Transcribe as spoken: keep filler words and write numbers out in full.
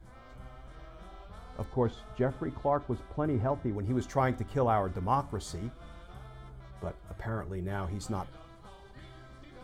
Of course, Jeffrey Clark was plenty healthy when he was trying to kill our democracy, but apparently now he's not